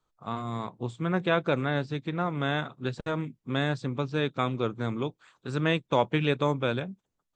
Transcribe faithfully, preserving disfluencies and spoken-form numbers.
आ, उसमें ना क्या करना है, जैसे कि ना मैं जैसे हम मैं सिंपल से एक काम करते हैं हम लोग। जैसे मैं एक टॉपिक लेता हूँ पहले,